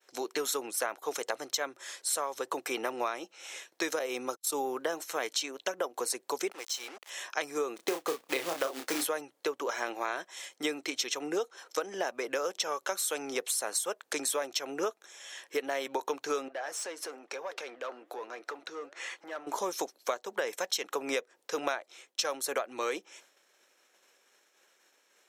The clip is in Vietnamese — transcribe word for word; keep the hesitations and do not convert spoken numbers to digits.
vụ tiêu dùng giảm không phẩy tám phần trăm so với cùng kỳ năm ngoái. Tuy vậy, mặc dù đang phải chịu tác động của dịch covid mười chín, ảnh hưởng tiêu cực đến hoạt động kinh doanh, tiêu thụ hàng hóa, nhưng thị trường trong nước vẫn là bệ đỡ cho các doanh nghiệp sản xuất, kinh doanh trong nước. Hiện nay, Bộ Công Thương đã xây dựng kế hoạch hành động của ngành công thương nhằm khôi phục và thúc đẩy phát triển công nghiệp, thương mại trong giai đoạn mới.